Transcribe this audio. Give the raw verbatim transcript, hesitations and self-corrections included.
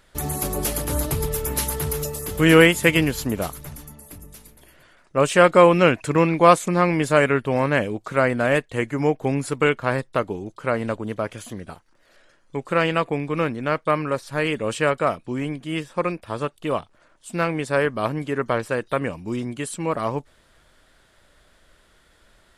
브이오에이 세계뉴스입니다. 러시아가 오늘 드론과 순항미사일을 동원해 우크라이나에 대규모 공습을 가했다고 우크라이나군이 밝혔습니다. 우크라이나 공군은 이날 밤 사이 러시아가 무인기 서른다섯 기와 순항미사일 사십 기를 발사했다며 무인기 이십구